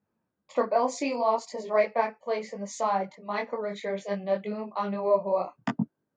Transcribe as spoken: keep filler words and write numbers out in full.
Trabelsi lost his right-back place in the side to Michael Richards and Nedum Onuoha.